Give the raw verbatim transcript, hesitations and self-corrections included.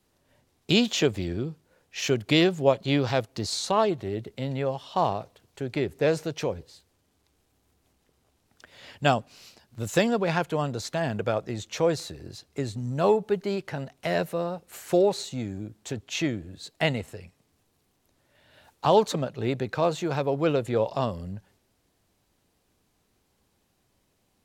Each of you should give what you have decided in your heart to give. There's the choice. Now, the thing that we have to understand about these choices is nobody can ever force you to choose anything. Ultimately, because you have a will of your own,